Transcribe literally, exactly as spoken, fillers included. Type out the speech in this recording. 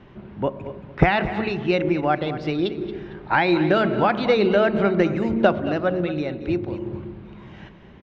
Carefully hear me what I am saying. I learned, what did I learn from the youth of eleven million people?